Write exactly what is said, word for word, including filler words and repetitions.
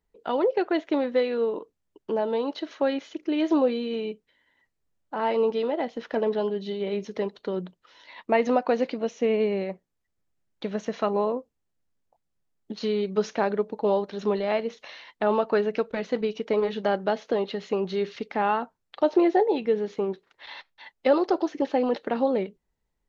A única coisa que me veio na mente foi ciclismo e. Ai, ninguém merece ficar lembrando de ex o tempo todo. Mas uma coisa que você que você falou de buscar grupo com outras mulheres é uma coisa que eu percebi que tem me ajudado bastante, assim, de ficar com as minhas amigas, assim. Eu não tô conseguindo sair muito pra rolê,